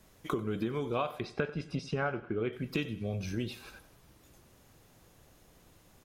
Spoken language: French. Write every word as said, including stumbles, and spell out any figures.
comme le démographe et statisticien le plus réputé du monde juif.